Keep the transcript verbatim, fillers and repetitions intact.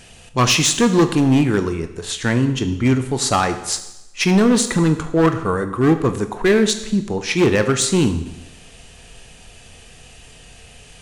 While she stood looking eagerly at the strange and beautiful sights, she noticed coming toward her a group of the queerest people she had ever seen.